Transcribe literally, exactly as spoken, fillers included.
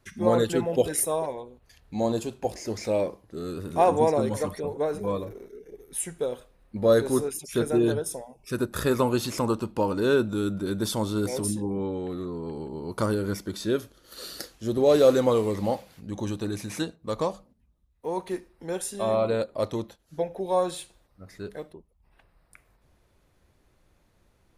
Tu peux Mon étude implémenter porte, ça. euh. mon étude porte sur ça, euh, Ah voilà, justement sur ça. exactement. Bah, Voilà. euh, super. Bah C'est écoute, c'est- c'est très c'était intéressant, hein. c'était très enrichissant de te parler, de, de- d'échanger Moi sur aussi. nos, nos carrières respectives. Je dois y aller malheureusement. Du coup, je te laisse ici, d'accord? Ok, merci. Allez, à toutes. Bon courage. Merci. À tout.